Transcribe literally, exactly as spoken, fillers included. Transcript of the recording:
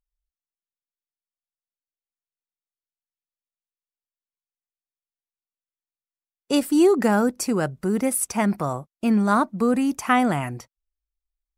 If you go to a Buddhist temple in Lop Buri, Thailand,